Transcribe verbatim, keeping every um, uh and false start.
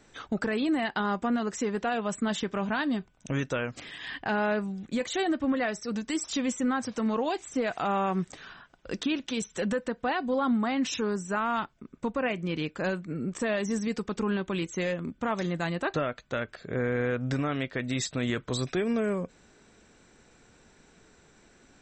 України. Пане Олексію, вітаю вас в нашій програмі. Вітаю. Якщо я не помиляюсь, у дві тисячі вісімнадцятому році кількість ДТП була меншою за попередній рік. Це зі звіту патрульної поліції. Правильні дані, так? Так, так. Динаміка дійсно є позитивною.